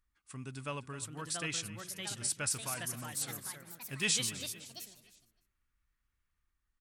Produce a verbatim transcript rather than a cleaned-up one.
from the developer's from workstation, the developer's workstation to the specified, specified remote server. Additionally,